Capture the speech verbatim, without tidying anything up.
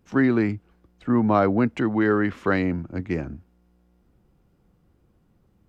freely through my winter-weary frame again.